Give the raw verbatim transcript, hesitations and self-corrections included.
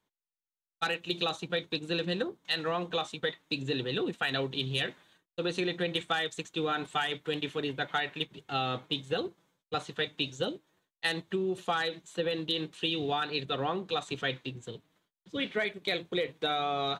correctly classified pixel value and wrong classified pixel value we find out in here. So basically twenty-five, sixty-one, five, twenty-four is the correctly uh, pixel classified pixel, and two, five, seventeen, three, one is the wrong classified pixel. So we try to calculate the